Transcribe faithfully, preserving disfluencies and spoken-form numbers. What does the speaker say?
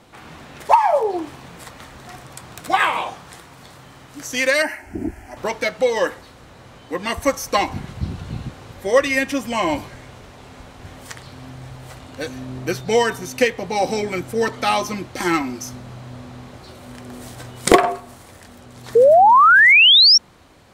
Woo! Wow! You see there? I broke that board with my foot stomp. forty inches long. This board is capable of holding four thousand pounds.